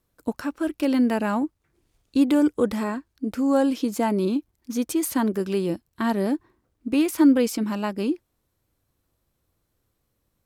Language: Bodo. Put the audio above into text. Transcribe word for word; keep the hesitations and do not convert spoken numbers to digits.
अखाफोर केलेन्डाराव, ईद अल अधा धु अल हिज्जानि जिथि सान गोग्लैयो आरो बे सानब्रैसिमहालागै